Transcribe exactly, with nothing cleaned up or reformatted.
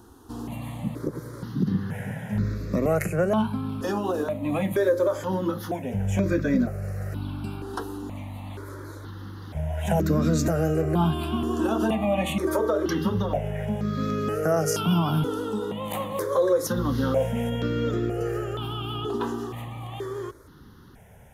مرات البلد؟ اي والله يا ابني وين فيلة تروحون مقفولة، شو فتينا؟ لا تواخذنا غلبناك. لا غلبني ولا شيء، تفضل ابني تفضل. لا اسمع. الله يسلمك يا رب.